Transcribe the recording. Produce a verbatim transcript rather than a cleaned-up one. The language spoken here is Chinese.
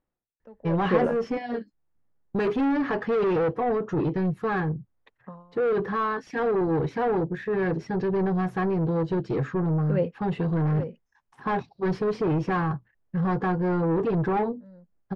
都我们孩过去了。子现在每天还可以帮我煮一顿饭，哦，就是他下午下午不是像这边的话三点多就结束了吗？对放学回来，对，他稍微休息一下，然后大概五点钟，嗯他